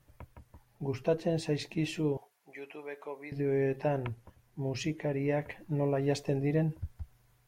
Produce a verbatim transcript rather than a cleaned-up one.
Gustatzen zaizkizu YouTubeko bideoetan musikariak nola janzten diren?